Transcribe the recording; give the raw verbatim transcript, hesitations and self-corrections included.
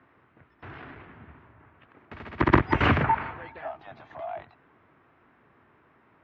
Identified.